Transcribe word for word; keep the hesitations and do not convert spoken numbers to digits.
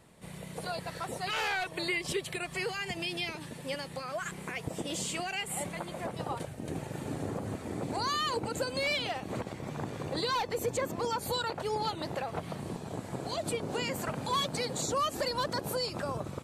Все, это последний. А, блин, чуть крапива на меня не напала. Ай, еще раз. Это не крапива. Вау, пацаны! Ля, это сейчас было сорок километров. Очень быстро, очень шустрый мотоцикл.